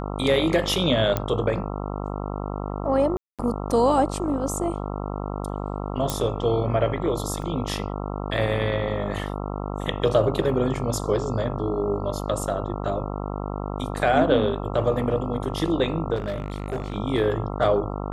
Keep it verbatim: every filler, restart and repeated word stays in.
E aí, gatinha, tudo bem? Oi, amigo. Tô ótimo, e você? Nossa, eu tô maravilhoso. O seguinte, é... eu tava aqui lembrando de umas coisas, né, do nosso passado e tal. E, cara, Uhum. eu tava lembrando muito de lenda, né, que corria e tal.